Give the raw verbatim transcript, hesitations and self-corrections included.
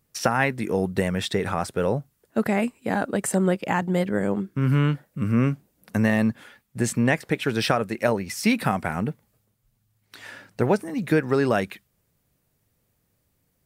inside the old damaged state hospital. Okay, yeah, like some like admit room. Mm-hmm, mm-hmm. And then this next picture is a shot of the L E C compound. There wasn't any good really like